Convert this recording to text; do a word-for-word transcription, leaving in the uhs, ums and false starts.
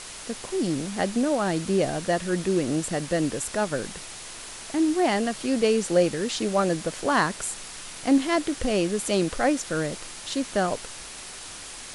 The queen had no idea that her doings had been discovered, and when a few days later she wanted the flax, and had to pay the same price for it, she felt